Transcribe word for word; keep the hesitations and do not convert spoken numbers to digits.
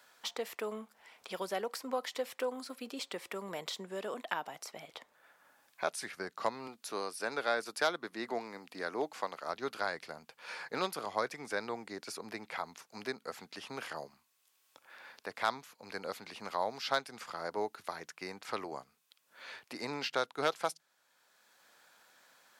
Stiftung, die Rosa-Luxemburg-Stiftung sowie die Stiftung Menschenwürde und Arbeitswelt. Herzlich willkommen zur Sendereihe Soziale Bewegungen im Dialog von Radio Dreieckland. In unserer heutigen Sendung geht es um den Kampf um den öffentlichen Raum. Der Kampf um den öffentlichen Raum scheint in Freiburg weitgehend verloren. Die Innenstadt gehört fast